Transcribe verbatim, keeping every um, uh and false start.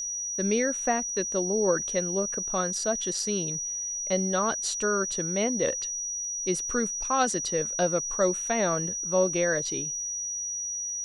The mere fact that the Lord can look upon such a scene and not stir to mend it is proof positive of a profound vulgarity.